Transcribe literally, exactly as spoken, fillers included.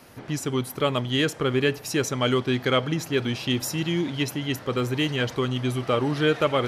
Предписывают странам ЕС проверять все самолеты и корабли, следующие в Сирию, если есть подозрение, что они везут оружие, товары